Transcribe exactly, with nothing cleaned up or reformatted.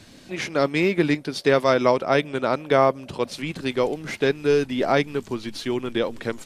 Armee gelingt es derweil laut eigenen Angaben trotz widriger Umstände, die eigene Position in der umkämpften